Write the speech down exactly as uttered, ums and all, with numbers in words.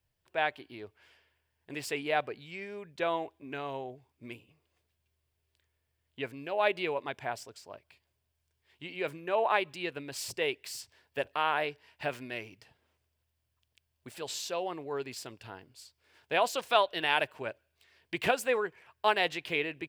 back at you. And they say, yeah, but you don't know me. You have no idea what my past looks like. You, you have no idea the mistakes that I have made. We feel so unworthy sometimes. They also felt inadequate. Because they were uneducated,